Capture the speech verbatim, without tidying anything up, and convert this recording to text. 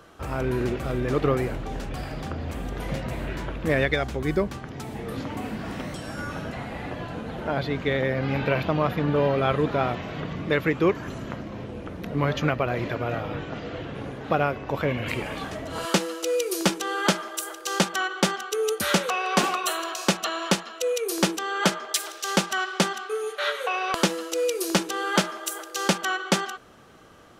al, al del otro día. Mira, ya queda poquito. Así que mientras estamos haciendo la ruta del Free Tour, hemos hecho una paradita para, para coger energías.